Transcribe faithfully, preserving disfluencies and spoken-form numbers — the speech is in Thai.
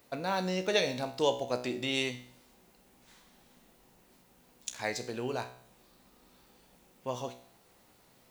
อันหน้านี้ก็ยังเห็นทำตัวปกติดีใครจะไปรู้ล่ะว่าเขา